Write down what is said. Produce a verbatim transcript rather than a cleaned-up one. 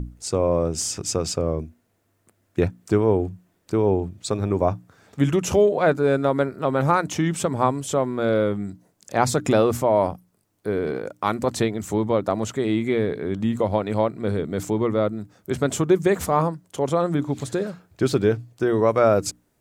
Så, så, så, så ja, det var jo, det var jo sådan, han nu var. Vil du tro, at øh, når, man, når man har en type som ham, som øh, er så glad for øh, andre ting end fodbold, der måske ikke øh, lige går hånd i hånd med, med fodboldverdenen, hvis man tog det væk fra ham, tror du så, han ville kunne præstere? Det er jo så det. Det kan jo godt være, at